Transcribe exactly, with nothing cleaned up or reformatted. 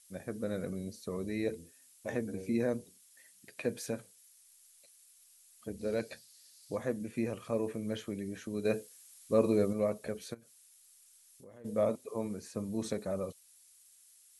بحب أنا من السعودية، بحب فيها الكبسة، خد بالك، وأحب فيها الخروف المشوي اللي بيشوه ده برضه بيعملوه على الكبسة، وأحب عندهم السمبوسك على